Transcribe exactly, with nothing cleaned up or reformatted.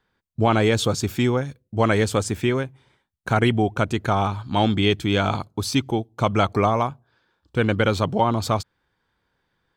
Bwana Yesu asifiwe. Bwana Yesu asifiwe. Karibu katika maombi yetu ya usiku kabla ya kulala. Twende mbele za Bwana sasa.